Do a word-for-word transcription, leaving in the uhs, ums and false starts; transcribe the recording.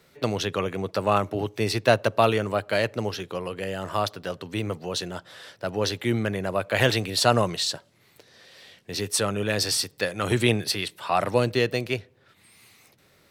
etnomusikologi, mutta vaan puhuttiin sitä, että paljon vaikka etnomusikologeja on haastateltu viime vuosina tai vuosikymmeninä vaikka Helsingin Sanomissa. Niin sitten se on yleensä sitten, no hyvin siis harvoin tietenkin,